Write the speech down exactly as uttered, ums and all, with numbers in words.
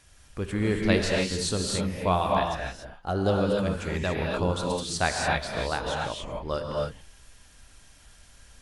But we replace it with something far better, a love of country that will cause us to sacrifice the last drop of blood.